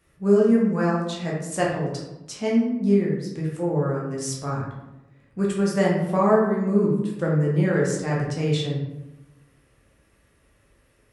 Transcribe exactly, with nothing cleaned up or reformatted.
William Welch had settled ten years before on this spot, which was then far removed from the nearest habitation.